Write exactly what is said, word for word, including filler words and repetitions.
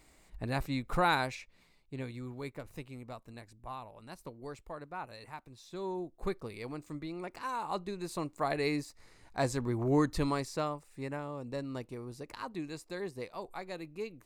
And after you crash, you know, you would wake up thinking about the next bottle. And that's the worst part about it. It happened so quickly. It went from being like, ah, I'll do this on Fridays as a reward to myself, you know. And then like it was like, I'll do this Thursday. Oh, I got a gig